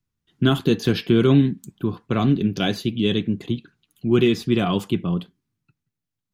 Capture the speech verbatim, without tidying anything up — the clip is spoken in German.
Nach der Zerstörung durch Brand im Dreißigjährigen Krieg wurde es wieder aufgebaut.